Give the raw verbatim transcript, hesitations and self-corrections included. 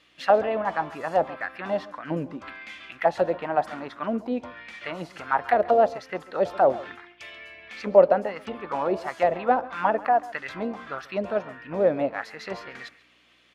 Os abre una cantidad de aplicaciones con un tic. En caso de que no las tengáis con un tic, tenéis que marcar todas excepto esta última. Es importante decir que, como veis aquí arriba, marca tres mil doscientos veintinueve megas. Ese es el